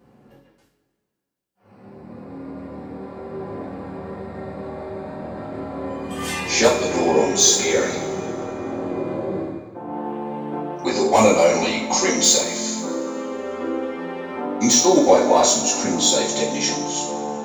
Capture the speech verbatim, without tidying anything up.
Shut the door on Scary. With the one and only CrimSafe. Installed by licensed CrimSafe technicians.